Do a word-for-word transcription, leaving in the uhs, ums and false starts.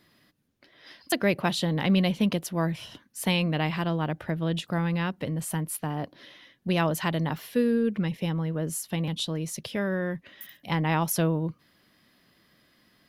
That's a great question. I mean, I think it's worth saying that I had a lot of privilege growing up in the sense that we always had enough food. My family was financially secure. And I also